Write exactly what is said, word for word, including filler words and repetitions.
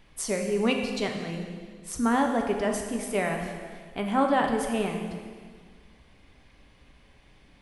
Sir, he winked gently, smiled like a dusky seraph, and held out his hand.